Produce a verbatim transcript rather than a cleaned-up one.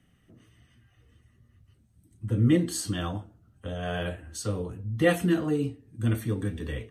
the mint smell. Uh, so definitely gonna feel good today.